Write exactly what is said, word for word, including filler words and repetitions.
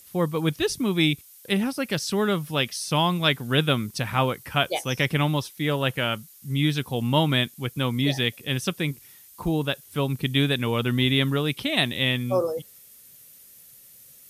before, but with this movie, it has like a sort of like song-like rhythm to how it cuts. Yes. Like I can almost feel like a musical moment with no music, yeah. and it's something cool that film could do that no other medium really can. And totally.